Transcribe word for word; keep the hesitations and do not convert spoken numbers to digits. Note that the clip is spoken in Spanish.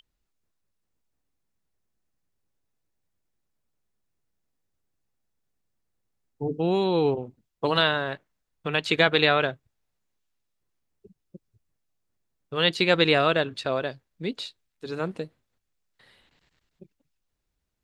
Uh, una, una chica peleadora. Una chica peleadora, luchadora. Mitch, interesante.